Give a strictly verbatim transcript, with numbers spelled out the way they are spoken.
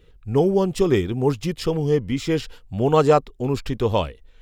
নৌ অঞ্চলের মসজিদসমূহে বিশেষ মোনাজাত অনুষ্ঠিত হয়